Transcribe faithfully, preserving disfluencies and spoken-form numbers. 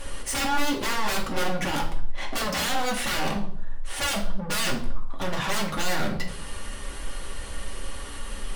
Suddenly, young Mark let him drop, and down he fell, thump, bump, on the hard ground.